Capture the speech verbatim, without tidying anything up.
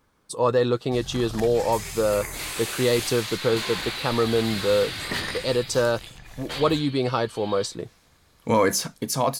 Or are they looking at you as more of the the creative, the the, the cameraman, the, the editor? What are you being hired for mostly? Well, it's it's hard